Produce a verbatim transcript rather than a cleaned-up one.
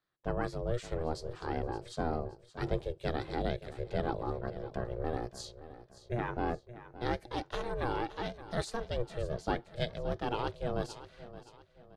the resolution wasn't high enough, so I think you'd get a headache if you did it longer than thirty minutes. Yeah. But, like, I, I don't know, I, I, there's something to this, like, it, with that Oculus,